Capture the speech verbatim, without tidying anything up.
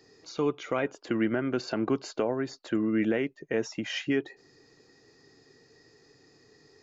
He also tried to remember some good stories to relate as he sheared.